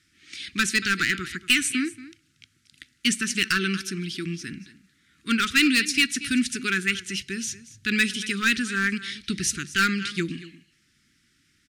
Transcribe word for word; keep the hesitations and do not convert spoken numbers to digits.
Was wir dabei aber vergessen, ist, dass wir alle noch ziemlich jung sind. Und auch wenn du jetzt vierzig, fünfzig oder sechzig bist, dann möchte ich dir heute sagen, du bist verdammt jung.